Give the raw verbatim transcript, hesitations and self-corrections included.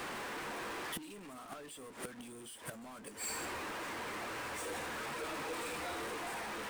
Lima also produced a model.